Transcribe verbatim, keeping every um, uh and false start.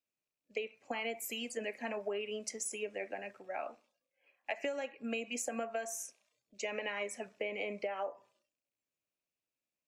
they've planted seeds and they're kind of waiting to see if they're going to grow. I feel like maybe some of us Geminis have been in doubt